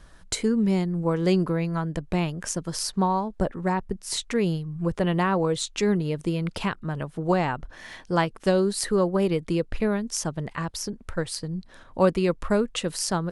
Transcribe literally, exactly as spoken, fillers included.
Two men were lingering on the banks of a small but rapid stream within an hour's journey of the encampment of Webb, like those who awaited the appearance of an absent person or the approach of some